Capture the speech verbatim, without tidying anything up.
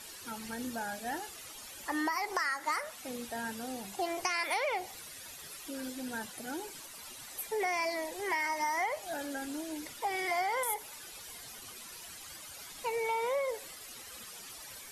అమ్మని బాగా అమ్మని బాగా తింటాను తింటాను నీకు మాత్రం వెళ్ళను